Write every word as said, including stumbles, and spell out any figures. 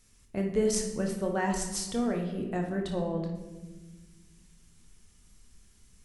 And this was the last story he ever told.